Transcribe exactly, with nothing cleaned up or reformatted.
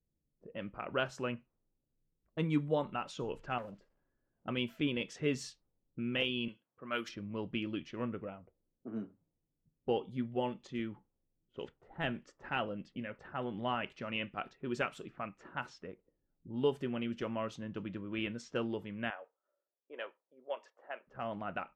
to Impact Wrestling. And you want that sort of talent. I mean, Phoenix, his main promotion will be Lucha Underground. Mm-hmm. But you want to sort of tempt talent, you know, talent like Johnny Impact, who was absolutely fantastic. Loved him when he was John Morrison in W W E and I still love him now. You know, you want to tempt talent like that